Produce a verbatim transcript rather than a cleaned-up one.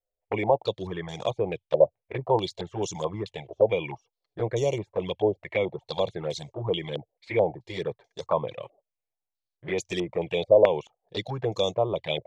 oli matkapuhelimeen asennettava rikollisten suosima viestintäsovellus, jonka järjestelmä poisti käytöstä varsinaisen puhelimen, sijaintitiedot ja kameraa. Viestiliikenteen salaus ei kuitenkaan tälläkään